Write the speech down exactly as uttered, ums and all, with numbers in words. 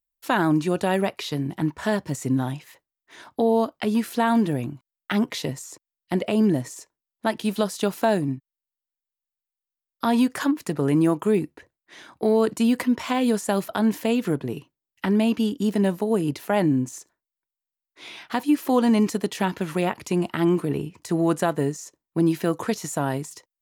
found your direction and purpose in life? Or are you floundering, anxious, and aimless, like you've lost your phone? Are you comfortable in your group? Or do you compare yourself unfavourably and maybe even avoid friends? Have you fallen into the trap of reacting angrily towards others when you feel criticised